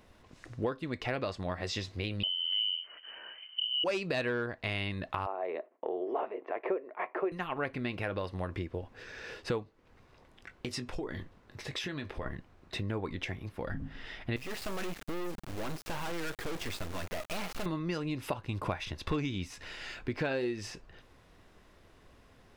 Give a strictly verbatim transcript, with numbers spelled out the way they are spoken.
working with kettlebells more has just made me way better, and I love it. I couldn't, I could not recommend kettlebells more to people. So it's important. It's extremely important to know what you're training for. And if you're somebody who wants to hire a coach or something like that, ask them a million fucking questions, please, because